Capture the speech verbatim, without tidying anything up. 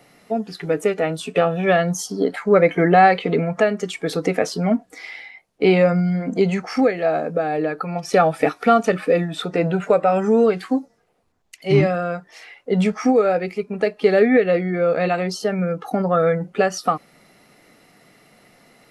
Parce que bah, tu sais, t'as une super vue à Annecy et tout, avec le lac, les montagnes, tu peux sauter facilement. Et, euh, et du coup, elle a, bah, elle a commencé à en faire plein, elle, elle sautait deux fois par jour et tout. Et, mmh. euh, et du coup, euh, avec les contacts qu'elle a eu, elle a eu, euh, elle a réussi à me prendre une place, enfin,